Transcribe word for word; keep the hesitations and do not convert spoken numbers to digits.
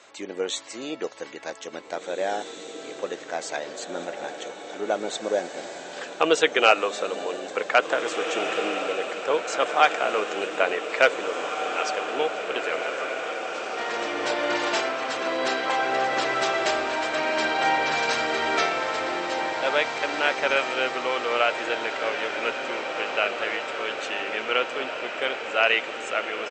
ዩኒቨርሲቲ ዶክተር ጌታቸው መታፈሪያ የፖለቲካ ሳይንስ መምህር ናቸው። አሉላ መስመሩ ያንተ ነው። አመሰግናለሁ ሰለሞን። በርካታ ርዕሶችን ከሚመለከተው ሰፋ ካለው ትንታኔ ከፊሉ እናስቀድመው ወደዚያው ነው። ለበቅና ከረር ብሎ ለወራት የዘለቀው የሁለቱ ፕሬዝዳንታዊ እጩዎች የምረጡኝ ፍክር ዛሬ ከፍጻሜው